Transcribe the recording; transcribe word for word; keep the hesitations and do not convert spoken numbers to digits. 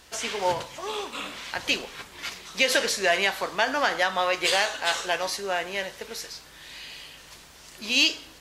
Así como ¡oh! Antiguo. Y eso que ciudadanía formal nomás, ya vamos a llegar a la no ciudadanía en este proceso. Y